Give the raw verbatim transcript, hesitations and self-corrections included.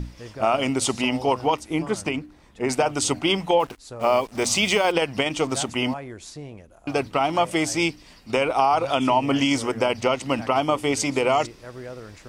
uh, in the Supreme Court. What's interesting is that the Supreme Court, uh, the C J I-led bench of the Supreme Court, that prima facie there are anomalies with that judgment. Prima facie there are